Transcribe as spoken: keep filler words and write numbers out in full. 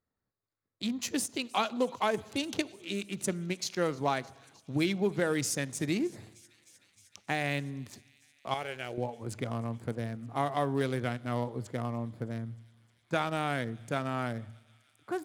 Interesting. I, look, I think it, it, it's a mixture of like, we were very sensitive and I don't know what was going on for them. I, I really don't know what was going on for them. Don't know, don't know. Because